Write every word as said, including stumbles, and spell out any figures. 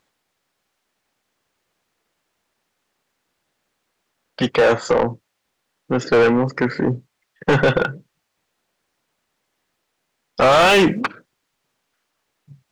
Picasso. Esperemos que sí. Ay,